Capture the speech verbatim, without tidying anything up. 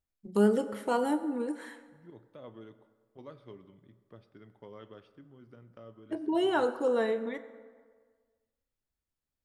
Balık falan mı? Yok, daha böyle ko- kolay sordum. İlk baş dedim kolay başlayayım. O yüzden daha böyle sekiz Bayağı dokuz. kolaymış.